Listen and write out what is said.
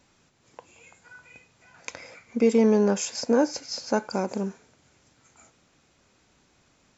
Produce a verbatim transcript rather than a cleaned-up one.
беременна в шестнадцать за кадром